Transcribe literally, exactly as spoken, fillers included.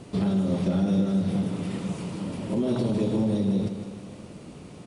سبحانه وتعالى وما توفيقون إلا